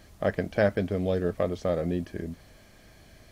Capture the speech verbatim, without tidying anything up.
I can tap into them later if I decide I need to.